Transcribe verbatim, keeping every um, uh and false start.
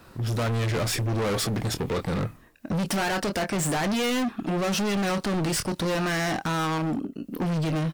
zdanie, že asi budú aj osobitne spoplatnené. Vytvára to také zdanie, uvažujeme o tom, diskutujeme a uvidíme.